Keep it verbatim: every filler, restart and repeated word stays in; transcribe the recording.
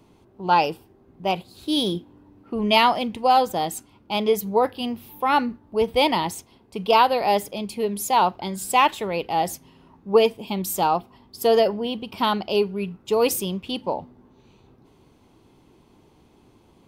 life that he who now indwells us and is working from within us to gather us into himself and saturate us with himself so that we become a rejoicing people.